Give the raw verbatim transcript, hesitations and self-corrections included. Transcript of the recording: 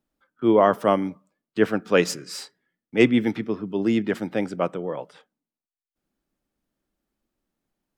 who are from different places, maybe even people who believe different things about the world.